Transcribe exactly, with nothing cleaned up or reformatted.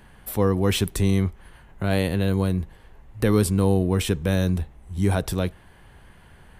for a worship team, right? And then when there was no worship band, you had to like